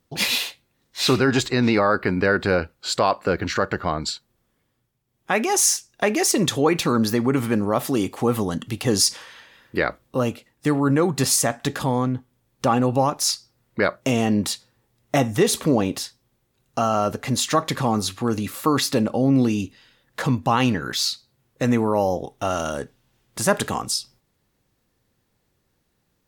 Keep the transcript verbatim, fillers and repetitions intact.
So they're just in the Ark and there to stop the Constructicons. I guess I guess in toy terms, they would have been roughly equivalent because, yeah, like there were no Decepticon Dinobots. Yeah. And at this point, uh, the Constructicons were the first and only combiners, and they were all uh, Decepticons.